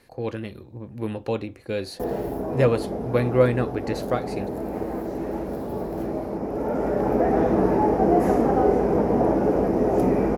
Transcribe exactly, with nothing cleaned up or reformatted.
coordinate with my body, because there was, when growing up with dyspraxia,